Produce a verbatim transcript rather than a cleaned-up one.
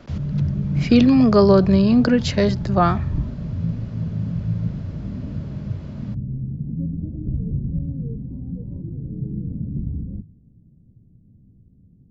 фильм голодные игры часть два